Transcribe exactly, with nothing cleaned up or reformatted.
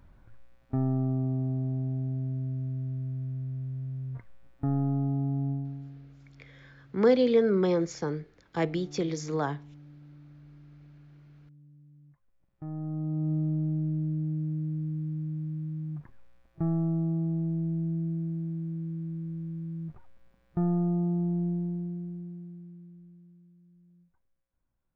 Мэрилин Мэнсон. Обитель зла.